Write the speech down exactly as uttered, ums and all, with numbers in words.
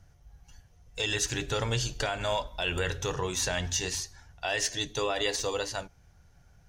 El escritor mexicano Alberto Ruy Sánchez ha escrito varias obras ambientadas en México.